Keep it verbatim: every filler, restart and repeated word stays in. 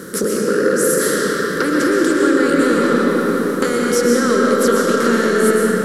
flavors. I'm trying to get one right now. And no, it's not because